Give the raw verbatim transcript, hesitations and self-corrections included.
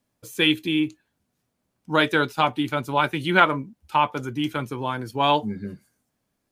safety right there at the top defensive line. I think you had him top of the defensive line as well. Mm-hmm.